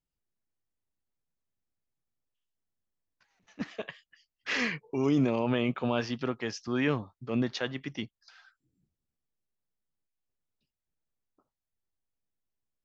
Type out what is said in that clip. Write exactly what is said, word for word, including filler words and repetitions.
Uy, no, men, ¿cómo así? ¿Pero qué estudio? ¿Dónde ChatGPT?